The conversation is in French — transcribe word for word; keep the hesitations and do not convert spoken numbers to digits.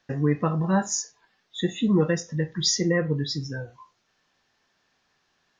Avoué par Brass, ce film reste la plus célèbre de ses œuvres.